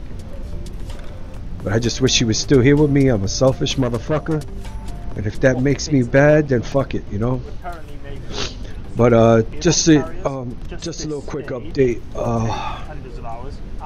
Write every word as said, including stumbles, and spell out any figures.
But I just wish she was still here with me. I'm a selfish motherfucker. And if that makes me bad, then fuck it, you know? But uh, just a, um, just a little quick update. Uh,